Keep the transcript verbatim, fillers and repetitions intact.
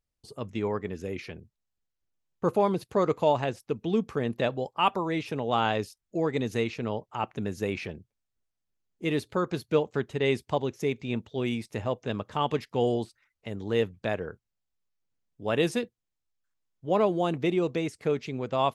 of the organization. Performance Protocol has the blueprint that will operationalize organizational optimization. It is purpose-built for today's public safety employees to help them accomplish goals and live better. What is it? one oh one video-based coaching with off